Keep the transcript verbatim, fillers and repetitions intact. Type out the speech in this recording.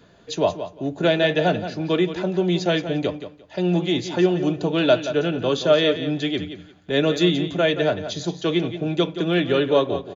치와 우크라이나에 대한 중거리 탄도미사일 공격, 핵무기 사용 문턱을 낮추려는 러시아의 움직임, 에너지 인프라에 대한 지속적인 공격 등을 열거하고